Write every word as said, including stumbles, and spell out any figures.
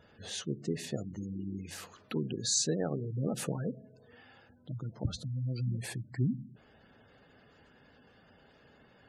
souhaité faire des photos de cerfs dans la forêt. Donc pour l'instant, je n'en ai fait qu'une.